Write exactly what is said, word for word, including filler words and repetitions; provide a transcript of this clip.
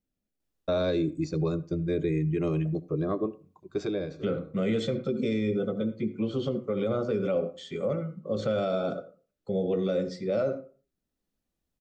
y, y se puede entender, eh, yo no veo ningún problema con, con que se lea eso. Claro, no, yo siento que de repente incluso son problemas de traducción, o sea, como por la densidad,